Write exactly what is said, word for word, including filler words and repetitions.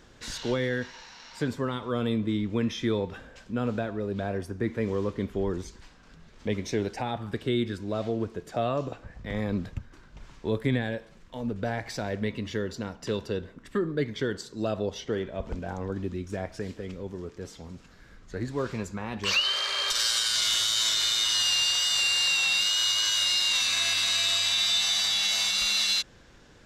square. Since we're not running the windshield, none of that really matters. The big thing we're looking for is making sure the top of the cage is level with the tub, and looking at it on the back side, making sure it's not tilted, making sure it's level straight up and down. We're gonna do the exact same thing over with this one. So he's working his magic.